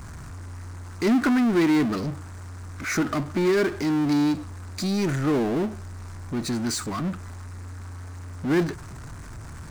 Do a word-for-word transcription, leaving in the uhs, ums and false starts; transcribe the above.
incoming variable should appear in the key row, which is this one, with